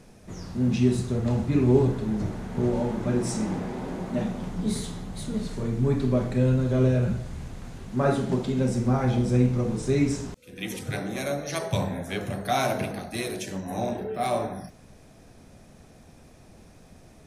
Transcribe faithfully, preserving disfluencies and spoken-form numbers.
um dia se tornar um piloto ou algo parecido. É, isso, isso mesmo. Foi muito bacana, galera. Mais um pouquinho das imagens aí pra vocês. Que drift pra mim era no Japão, né? Veio pra cá, era brincadeira, tirou uma onda e tal.